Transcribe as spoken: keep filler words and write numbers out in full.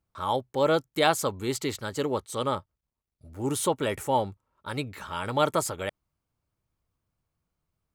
हांव परत त्या सबवे स्टेशनाचेर वच्चों ना. बुरसो प्लॅटफॉर्म आनी घाण मारता सगळ्याक.